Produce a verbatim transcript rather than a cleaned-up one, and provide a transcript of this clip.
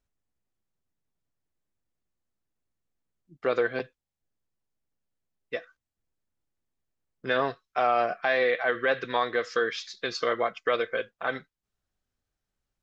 Brotherhood. Yeah. No, uh, I I read the manga first, and so I watched Brotherhood. I'm